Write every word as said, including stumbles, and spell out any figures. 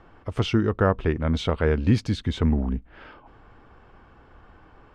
at forsøge at gøre planerne så realistiske som muligt.